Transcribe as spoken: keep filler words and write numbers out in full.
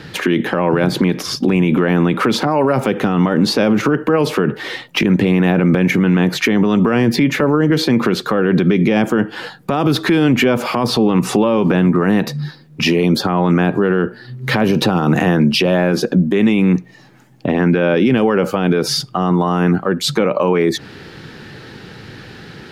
Street, Carl Rasmussen, Laney Granley, Chris Howell, Rafa Khan, Martin Savage, Rick Brailsford, Jim Payne, Adam Benjamin, Max Chamberlain, Brian C., Trevor Ingerson, Chris Carter, The Big Gaffer, Bob Kuhn, Jeff Hustle and Flo, Ben Grant, James Holland, Matt Ritter, Kajetan, and Jazz Binning. And uh, you know where to find us online, or just go to O A's.